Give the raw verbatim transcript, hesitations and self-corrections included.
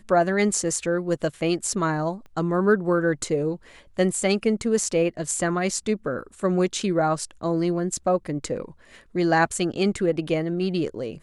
brother and sister with a faint smile, a murmured word or two, then sank into a state of semi-stupor from which he roused only when spoken to, relapsing into it again immediately.